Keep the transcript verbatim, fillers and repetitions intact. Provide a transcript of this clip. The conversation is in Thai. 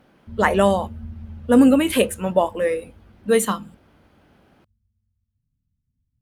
หลายรอบ แล้วมึงก็ไม่เท็กซ์มาบอกเลยด้วยซ้ำ